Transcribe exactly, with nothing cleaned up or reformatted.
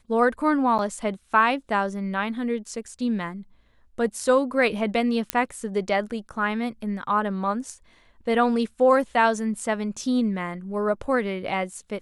Lord Cornwallis had five thousand nine hundred sixty men, but so great had been the effects of the deadly climate in the autumn months that only four thousand seventeen men were reported as fit